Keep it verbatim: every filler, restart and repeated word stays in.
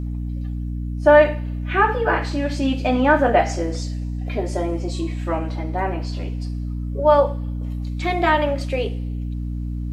So, have you actually received any other letters concerning this issue from ten Downing Street? Well, ten Downing Street